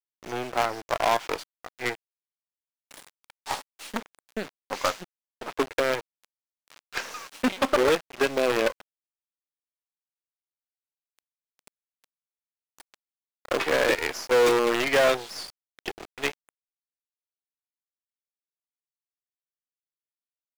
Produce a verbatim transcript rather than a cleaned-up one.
Meantime, the office. Okay. Okay. Really? Didn't know yet. Okay, so you guys getting ready?